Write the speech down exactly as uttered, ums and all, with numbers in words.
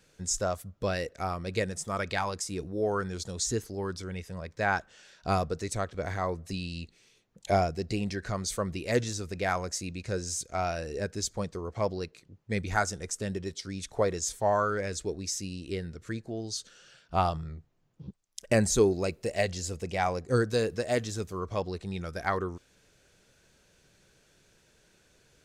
and stuff. But um, again, it's not a galaxy at war, and there's no Sith Lords or anything like that. Uh, but they talked about how the uh, the danger comes from the edges of the galaxy, because uh, at this point, the Republic maybe hasn't extended its reach quite as far as what we see in the prequels. Um, and so like the edges of the galaxy, or the, the edges of the Republic, and, you know, the outer